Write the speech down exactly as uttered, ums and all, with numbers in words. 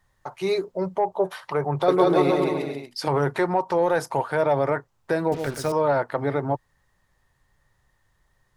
Aquí un poco preguntándome sobre qué moto ahora escoger. A ver, tengo pensado a cambiar de moto.